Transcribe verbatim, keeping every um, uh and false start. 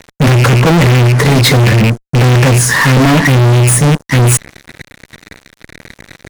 The couple had three children, daughters Hannah and Macy and